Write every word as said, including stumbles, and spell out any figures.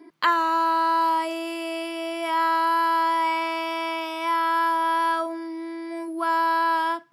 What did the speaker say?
a e a e a um wa